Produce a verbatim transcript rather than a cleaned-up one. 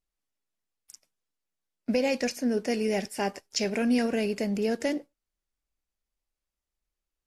Bera aitortzen dute lidertzat, Chevroni aurre egiten dioten